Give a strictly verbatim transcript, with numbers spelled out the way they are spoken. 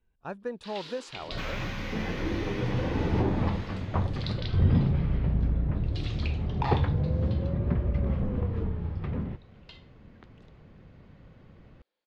I've been told this, however.